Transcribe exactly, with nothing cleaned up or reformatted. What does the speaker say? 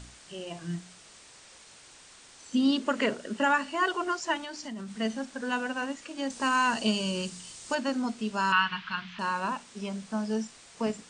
Em, sí, porque trabajé algunos años en empresas, pero la verdad es que ya estaba eh, pues desmotivada, cansada, y entonces pues